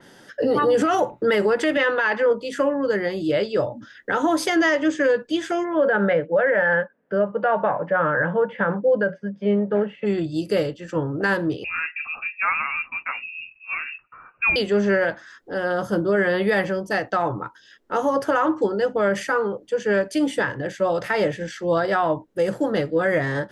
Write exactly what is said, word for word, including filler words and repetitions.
你你说美国这边吧，这种低收入的人也有，然后现在就是低收入的美国人得不到保障，然后全部的资金都去移给这种难民，所以就是呃很多人怨声载道嘛。然后特朗普那会儿上就是竞选的时候，他也是说要维护美国人，